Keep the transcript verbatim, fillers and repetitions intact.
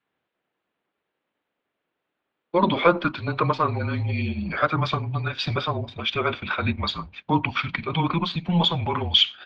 برضه حتة إن أنت مثلا يعني حتى مثلا إن أنا نفسي مثلا مثلا أشتغل في الخليج مثلا برضه في شركة أدوية كده، بس يكون مثلا بره مصر.